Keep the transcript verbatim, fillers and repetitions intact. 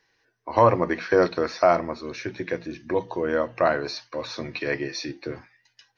A harmadik féltől származó sütiket is blokkolja a Privacy Possum kiegészítő.